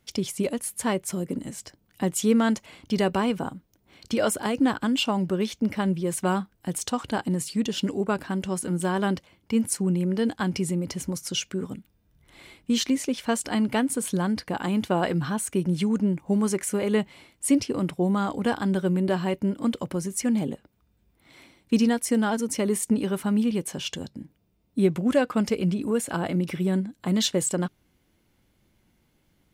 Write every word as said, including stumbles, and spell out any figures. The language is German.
wichtig sie als Zeitzeugin ist, als jemand, die dabei war, die aus eigener Anschauung berichten kann, wie es war, als Tochter eines jüdischen Oberkantors im Saarland den zunehmenden Antisemitismus zu spüren. Wie schließlich fast ein ganzes Land geeint war im Hass gegen Juden, Homosexuelle, Sinti und Roma oder andere Minderheiten und Oppositionelle. Wie die Nationalsozialisten ihre Familie zerstörten. Ihr Bruder konnte in die U S A emigrieren, eine Schwester nach